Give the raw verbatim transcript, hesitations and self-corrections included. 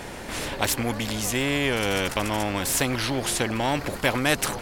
à se mobiliser euh, pendant cinq jours seulement pour permettre